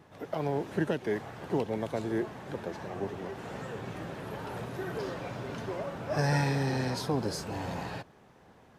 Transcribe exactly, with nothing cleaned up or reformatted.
あの振り返って今日はどんな感じでだったんですかね、ゴルフは。えー、そうですね。